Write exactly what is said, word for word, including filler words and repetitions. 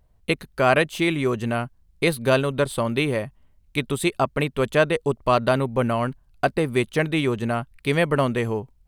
ਇੱਕ ਕਾਰਜਸ਼ੀਲ ਯੋਜਨਾ ਇਸ ਗੱਲ ਨੂੰ ਦਰਸਾਉਂਦੀ ਹੈ ਕਿ ਤੁਸੀਂ ਆਪਣੀ ਤਵਚਾ ਦੇ ਉਤਪਾਦਾਂ ਨੂੰ ਬਣਾਉਣ ਅਤੇ ਵੇਚਣ ਦੀ ਯੋਜਨਾ ਕਿਵੇਂ ਬਣਾਉਂਦੇ ਹੋ।